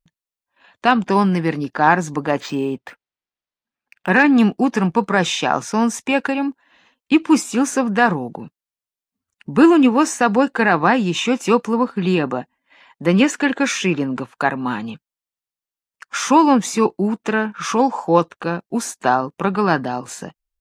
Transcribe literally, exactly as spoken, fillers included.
Там-то он наверняка разбогатеет. Ранним утром попрощался он с пекарем и пустился в дорогу. Был у него с собой каравай еще теплого хлеба, да несколько шиллингов в кармане. Шел он все утро, шел ходко, устал, проголодался.